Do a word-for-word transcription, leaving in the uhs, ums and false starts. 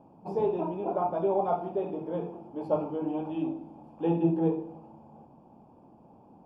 Conseil des ministres, quand on a pris des décrets, mais ça ne veut rien dire. Les décrets.